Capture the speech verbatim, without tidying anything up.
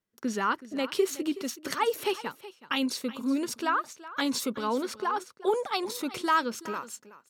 gesagt, in der Kiste gibt es drei Fächer. Eins für grünes Glas, eins für braunes Glas und eins für klares Glas.